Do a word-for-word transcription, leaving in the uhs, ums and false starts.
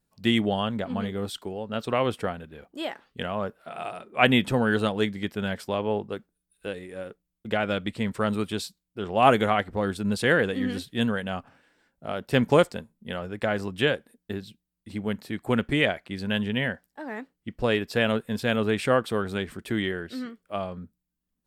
D one, got mm-hmm. money to go to school, and that's what I was trying to do. Yeah. You know, uh, I needed two more years in that league to get to the next level. The, the, uh, the guy that I became friends with, just there's a lot of good hockey players in this area that mm-hmm. you're just in right now. Uh, Tim Clifton, you know, the guy's legit. Is he went to Quinnipiac. He's an engineer. Okay. He played at San in San Jose Sharks organization for two years. Mm-hmm. Um,